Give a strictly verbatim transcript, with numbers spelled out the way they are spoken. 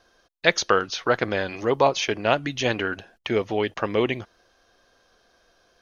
Experts recommend robots should not be gendered to avoid promoting